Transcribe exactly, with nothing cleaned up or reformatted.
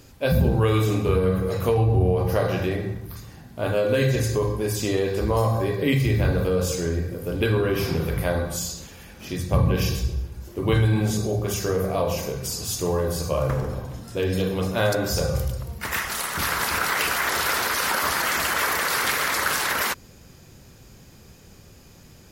Ethel Rosenberg, A Cold War Tragedy, and her latest book this year, to mark the eightieth anniversary of the liberation of the camps, she's published The Women's Orchestra of Auschwitz, A Story of Survival. Ladies and gentlemen, Anne Seller.